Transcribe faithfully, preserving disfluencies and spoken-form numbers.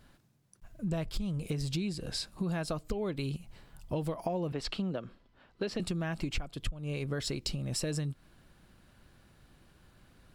That king is Jesus, who has authority over all of his kingdom. Listen to Matthew chapter twenty-eight, verse eighteen. It says, in